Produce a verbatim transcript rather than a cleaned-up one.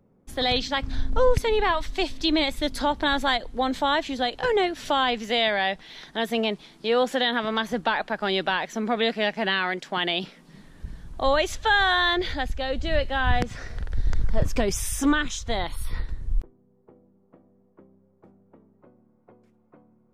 The lady, she's like, oh, it's only about fifty minutes to the top, and I was like, one five? She was like, oh no, five zero. And I was thinking, you also don't have a massive backpack on your back, so I'm probably looking like an hour and twenty. Always fun. Let's go do it, guys. Let's go smash this.